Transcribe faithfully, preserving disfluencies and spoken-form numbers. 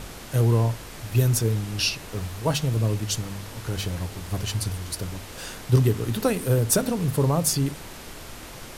euro więcej niż właśnie w analogicznym okresie roku dwa tysiące dwudziestego drugiego. I tutaj Centrum Informacji